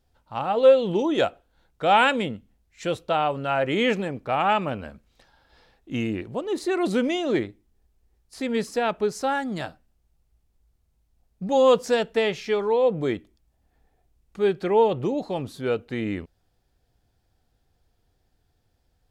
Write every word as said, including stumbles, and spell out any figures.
Алілуя! Камінь, що став наріжним каменем. І вони всі розуміли ці місця Писання. Бо це те, що робить Петро Духом Святим.